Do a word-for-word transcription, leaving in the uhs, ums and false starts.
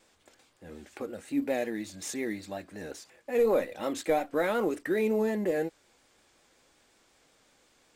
and putting a few batteries in series like this. Anyway, I'm Scott Brown with Green Wind, and